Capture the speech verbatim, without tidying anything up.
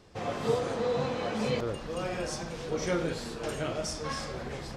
Evet. Kolay gelsin. Hoş geldiniz. Nasılsınız?